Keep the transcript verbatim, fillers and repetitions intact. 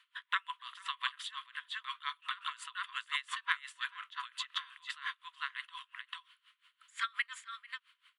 tăng một bậc so với năm so với năm trước. Vẫn còn sống ở thế xếp hạng với một trăm chín mươi quốc gia quốc gia lãnh thổ lãnh thổ. So với năm so với năm